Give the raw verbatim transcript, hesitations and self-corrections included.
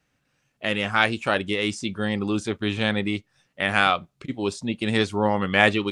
and then how he tried to get A C Green to lose their virginity, and how people were sneaking in his room and Magic would